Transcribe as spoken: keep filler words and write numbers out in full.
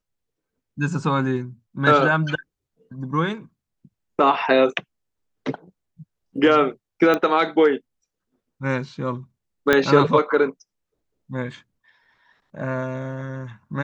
لسه سؤالين ماشي، اه. لاعب ده دي بروين. صح يا اسطى. جامد كده، انت معاك بوينت. ماشي يلا. ماشي انا يلا افكر. فكر انت. ماشي. آه